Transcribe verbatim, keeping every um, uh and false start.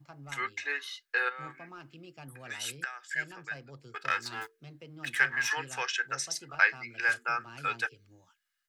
ท่านว่าประมาณที่มีการหัวไหลและนำใส่บ่ถูกต้องนะแม่นเป็นย้อนการที่เราบ่ปฏิบัติตามระเบียบกฎหมายอย่างเข้มงวด